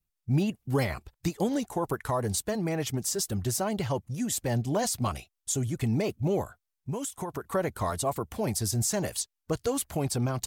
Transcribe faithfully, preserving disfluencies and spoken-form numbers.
Meet Ramp, the only corporate card and spend management system designed to help you spend less money so you can make more. Most corporate credit cards offer points as incentives, but those points amount